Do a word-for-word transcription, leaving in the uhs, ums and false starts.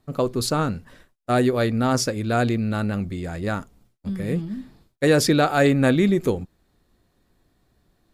ang kautusan. Tayo ay nasa ilalim na ng biyaya. Okay? Mm-hmm. Kaya sila ay nalilito.